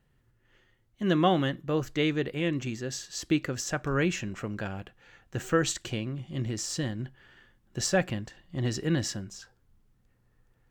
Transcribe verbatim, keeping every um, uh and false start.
In the moment, both David and Jesus speak of separation from God, the first king in his sin, the second in his innocence.